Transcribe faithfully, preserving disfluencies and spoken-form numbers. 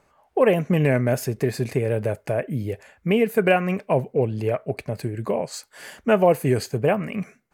Och rent miljömässigt resulterar detta i mer förbränning av olja och naturgas. Men varför just förbränning?